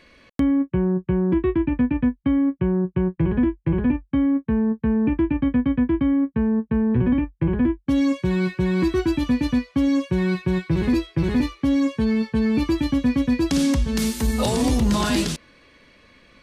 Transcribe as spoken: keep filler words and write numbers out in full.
Oh my